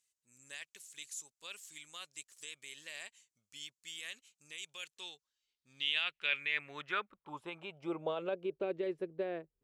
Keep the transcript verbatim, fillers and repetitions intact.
Netflix उप्पर फिल्मां दिखदे बेल्लै वी पी एन नेईं बरतो। नेहा करने मूजब तुसें गी जुर्माना कीता जाई सकदा ऐ।